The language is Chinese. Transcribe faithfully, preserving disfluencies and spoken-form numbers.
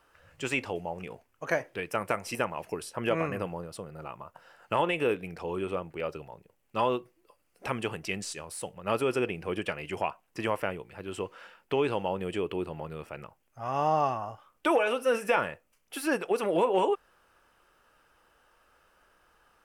就是一头牦牛。OK， 对，藏藏西藏嘛 ，of course， 他们就要把那头牦牛送给那喇嘛。嗯、然后那个领头就说他们不要这个牦牛，然后他们就很坚持要送嘛。然后最后这个领头就讲了一句话，这句话非常有名，他就说多一头牦牛就有多一头牦牛的烦恼啊。对我来说真的是这样哎、欸，就是我怎么我我。